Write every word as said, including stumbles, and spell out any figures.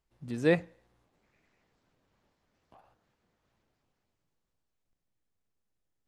Dizer?